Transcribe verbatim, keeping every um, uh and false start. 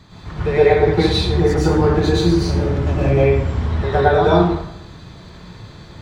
They got the pitch, they got some more positions, and they, they got it done.